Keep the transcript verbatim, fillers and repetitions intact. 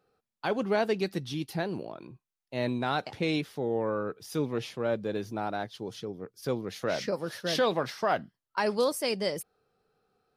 I would rather get the G ten one and not yeah. pay for silver shred that is not actual silver silver shred. Silver shred. Silver shred. I will say this.